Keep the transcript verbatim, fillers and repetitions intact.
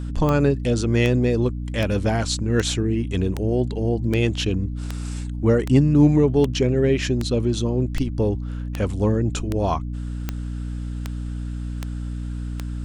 upon it as a man may look at a vast nursery in an old, old mansion where innumerable generations of his own people have learned to walk.